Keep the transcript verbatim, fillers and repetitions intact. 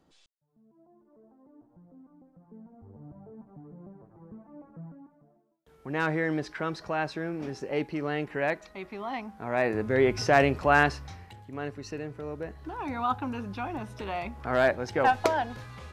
We're now here in Miz Crump's classroom. This is A P Lang, correct? A P Lang. All right, it's a very exciting class. Do you mind if we sit in for a little bit? No, you're welcome to join us today. All right, let's go. Have fun.